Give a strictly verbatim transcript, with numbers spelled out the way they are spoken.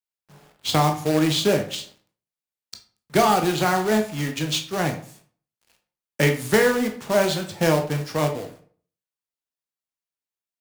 Psalm forty-six. God is our refuge and strength, a very present help in trouble.